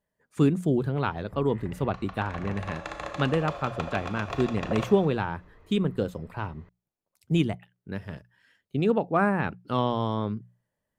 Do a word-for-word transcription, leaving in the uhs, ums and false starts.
ฟื้นฟูทั้งหลายแล้วก็รวมถึงสวัสดิการเนี่ยนะครับมันได้รับความสนใจมากขึ้นเนี่ยในช่วงเวลาที่มันเกิดสงครามนี่แหละนะครับทีนี้เขาบอกว่าเอ่อ